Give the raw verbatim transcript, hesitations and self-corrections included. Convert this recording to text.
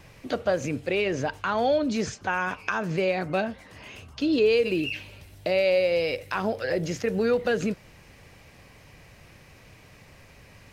Pergunta para as empresas aonde está a verba que ele é, distribuiu para as empresas.